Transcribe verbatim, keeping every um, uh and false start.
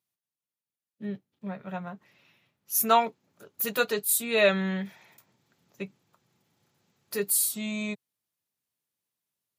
Mm, ouais, vraiment. Sinon, tu sais, toi, t'as-tu... Euh, t'as-tu...